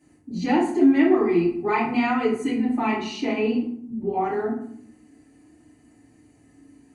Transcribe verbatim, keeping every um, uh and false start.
Just a memory, right now it signifies shade, water,